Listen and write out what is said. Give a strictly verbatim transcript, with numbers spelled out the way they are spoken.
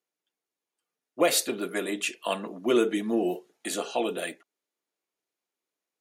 West of the village on Willoughby Moor is a holiday park.